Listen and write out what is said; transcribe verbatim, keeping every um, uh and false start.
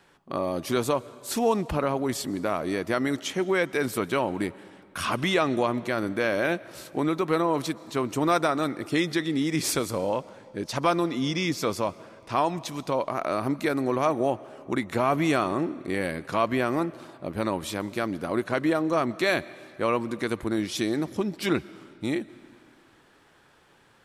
어, 줄여서 수온파를 하고 있습니다. 예, 대한민국 최고의 댄서죠. 우리 가비 양과 함께 하는데 오늘도 변함없이 좀 조나단은 개인적인 일이 있어서 예, 잡아놓은 일이 있어서 다음 주부터 하, 함께 하는 걸로 하고 우리 가비 양, 예, 가비 양은 변함없이 함께 합니다. 우리 가비 양과 함께 여러분들께서 보내주신 혼줄, 예?